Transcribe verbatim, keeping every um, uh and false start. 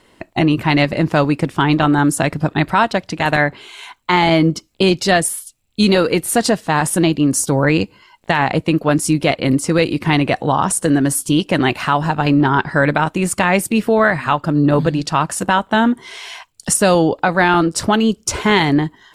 any kind of info we could find on them so I could put my project together. And it just, you know, it's such a fascinating story that I think once you get into it, you kind of get lost in the mystique and like, how have I not heard about these guys before? How come nobody mm-hmm. talks about them? So around twenty ten,